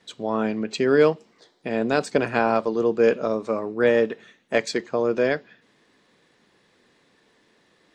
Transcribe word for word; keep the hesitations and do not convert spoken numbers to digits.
wine material, and that's going to have a little bit of a red exit color there.